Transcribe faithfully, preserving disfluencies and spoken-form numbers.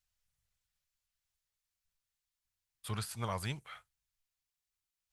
سور الصين العظيم.